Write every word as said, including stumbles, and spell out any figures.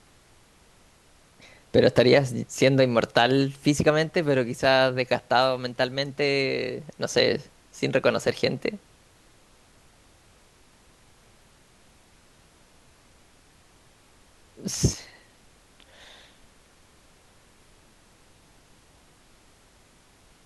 Pero estarías siendo inmortal físicamente, pero quizás desgastado mentalmente, no sé, sin reconocer gente. S-